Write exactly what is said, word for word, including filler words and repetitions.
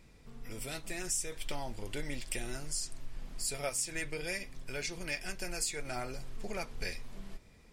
Le vingt et un septembre deux mille quinze sera célébrée la Journée internationale pour la paix.